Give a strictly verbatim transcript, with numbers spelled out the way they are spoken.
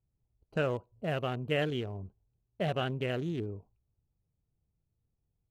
To evangelion, evangeliu.